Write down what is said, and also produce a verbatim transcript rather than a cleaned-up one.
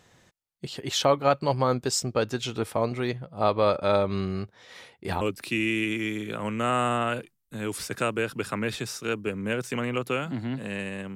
Ich, ich schaue gerade noch mal ein bisschen bei Digital Foundry, aber ähm, ja. עוד כי העונה הופסקה בערך ב-חמש עשרה במרץ, אם אני לא טועה.